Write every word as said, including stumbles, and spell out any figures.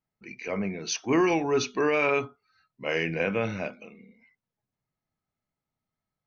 becoming a squirrel whisperer may never happen.